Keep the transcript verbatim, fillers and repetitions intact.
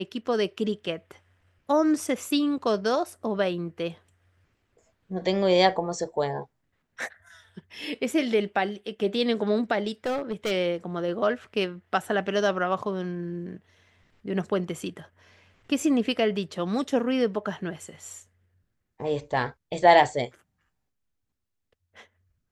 equipo de cricket? ¿once, cinco, dos o veinte? No tengo idea cómo se juega. Es el del pal que tiene como un palito, viste, como de golf, que pasa la pelota por abajo de, un- de unos puentecitos. ¿Qué significa el dicho? Mucho ruido y pocas nueces. Ahí está. Esa la sé.